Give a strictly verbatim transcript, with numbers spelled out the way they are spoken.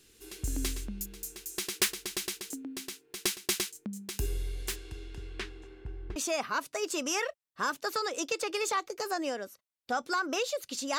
Şey, hafta içi bir, hafta sonu iki çekiliş hakkı kazanıyoruz. Toplam beş yüz kişi